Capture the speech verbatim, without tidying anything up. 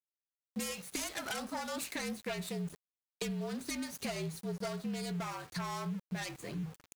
The extent of O'Connell's transgressions in Monsoon's case was documented by Time magazine.